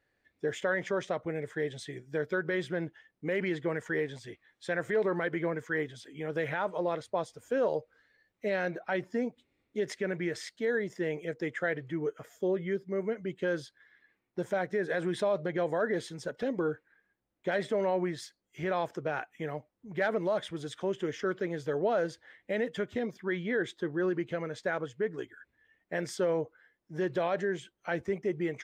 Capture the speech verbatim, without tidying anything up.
Their starting shortstop went into free agency. Their third baseman maybe is going to free agency. Center fielder might be going to free agency. You know, they have a lot of spots to fill. And I think it's going to be a scary thing if they try to do a full youth movement, because the fact is, as we saw with Miguel Vargas in September, guys don't always hit off the bat. You know, Gavin Lux was as close to a sure thing as there was, and it took him three years to really become an established big leaguer. And so the Dodgers, I think they'd be in